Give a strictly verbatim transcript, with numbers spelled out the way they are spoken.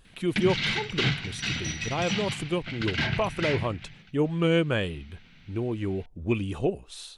Thank you for your compliment, Mister B, but I have not forgotten your buffalo hunt, your mermaid, nor your woolly horse.